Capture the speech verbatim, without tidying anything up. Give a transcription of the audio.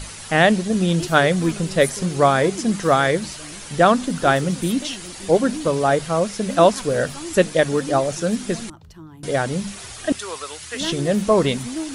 And in the meantime, we can take some rides and drives down to Diamond Beach, over to the lighthouse and elsewhere, said Edward Ellison, his adding, and do a little fishing and boating.